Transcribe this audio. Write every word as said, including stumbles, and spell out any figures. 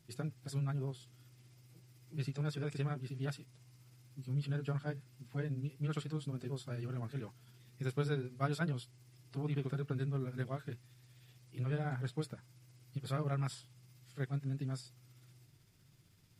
Están hace un año o dos. Visitó una ciudad que se llama Biasi, y un misionero, John Hyde, fue en mil ochocientos noventa y dos a llevar el evangelio. Y después de varios años tuvo dificultad aprendiendo el lenguaje y no había respuesta. Y empezó a orar más frecuentemente y más